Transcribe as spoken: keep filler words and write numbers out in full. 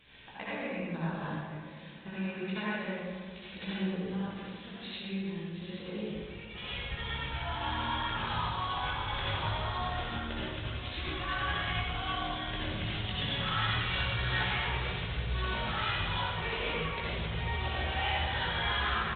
I think about that. I mean, we try to pretend it's not true, and it just is.